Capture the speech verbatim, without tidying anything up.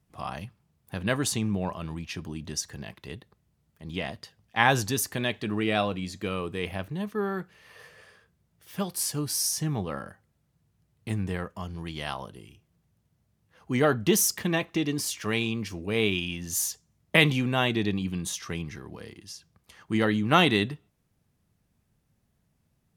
Pi have never seemed more unreachably disconnected, and yet, as disconnected realities go, they have never felt so similar in their unreality. We are disconnected in strange ways, and united in even stranger ways. We are united